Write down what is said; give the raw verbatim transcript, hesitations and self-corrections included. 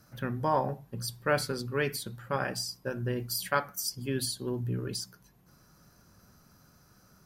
Turnbull expresses great surprise that the extract's use will be risked.